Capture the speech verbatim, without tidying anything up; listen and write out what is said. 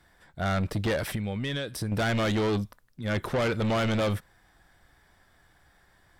um, to get a few more minutes. And Damo, your you know quote at the moment of